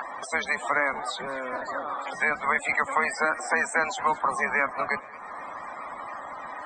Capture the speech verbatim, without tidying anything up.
Coisas diferentes. O presidente do Benfica foi seis anos meu presidente, nunca